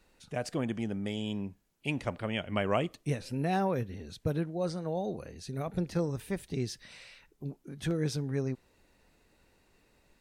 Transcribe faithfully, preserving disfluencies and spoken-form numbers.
That's going to be the main income coming out. Am I right? Yes, now it is, but it wasn't always. You know, up until the fifties, tourism really